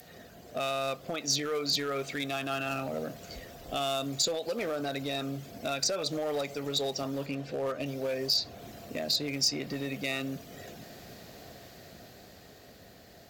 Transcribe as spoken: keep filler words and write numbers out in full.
uh, zero point zero zero three nine nine nine or whatever. Um, so let me run that again, because uh, that was more like the result I'm looking for anyways. Yeah, so you can see it did it again.